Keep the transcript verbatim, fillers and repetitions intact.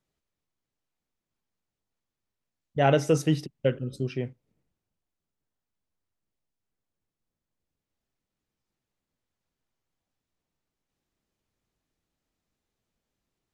Ja, das ist das Wichtigste halt beim Sushi.